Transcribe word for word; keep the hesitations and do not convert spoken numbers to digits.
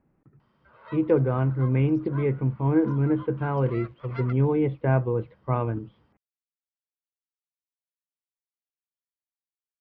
Itodan remained to be a component municipality of the newly established province.